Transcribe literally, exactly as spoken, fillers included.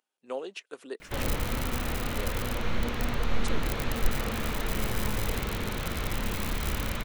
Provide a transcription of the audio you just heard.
Knowledge of literature. two.